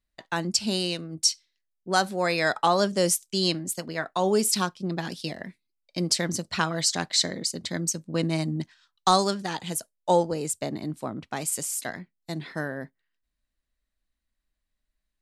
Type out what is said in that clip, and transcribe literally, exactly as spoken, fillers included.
Untamed, Love Warrior, all of those themes that we are always talking about here in terms of power structures, in terms of women, all of that has always been informed by Sister and her